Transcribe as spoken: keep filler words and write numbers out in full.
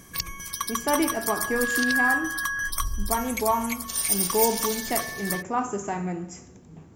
We studied about Teo Chee Hean, Bani Buang and Goh Boon Teck in the class assignment.